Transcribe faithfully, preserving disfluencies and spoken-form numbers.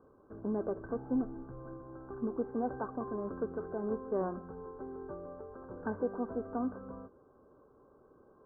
une attaque très fine. Beaucoup de finesse, par contre on a une structure thermique euh, assez consistante.